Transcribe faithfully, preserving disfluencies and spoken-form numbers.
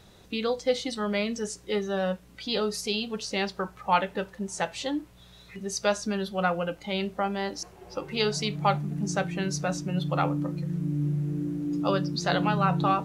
Fetal tissues remains is, is a P O C, which stands for product of conception. The specimen is what I would obtain from it. So P O C, product of conception, specimen is what I would procure. I would set up my laptop,